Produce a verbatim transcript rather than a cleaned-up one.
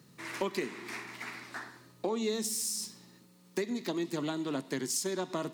Ok, hoy es, técnicamente hablando, la tercera parte